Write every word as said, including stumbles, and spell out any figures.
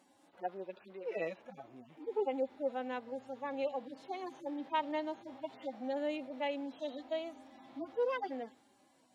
Dawno taki bieg. Jest, dawno. Nie wpływa na głosowanie. Obostrzenia sanitarne no, są potrzebne, no i wydaje mi się, że to jest naturalne.